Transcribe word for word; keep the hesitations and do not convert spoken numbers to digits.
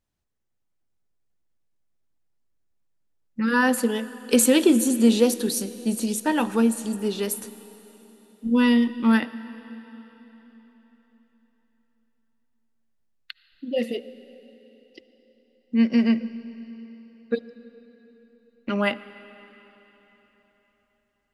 Ah, c'est vrai. Et c'est vrai qu'ils utilisent des gestes aussi. Ils n'utilisent pas leur voix, ils utilisent des gestes. Ouais, ouais, tout à fait. Mm, mm, mm. Oui. Ouais.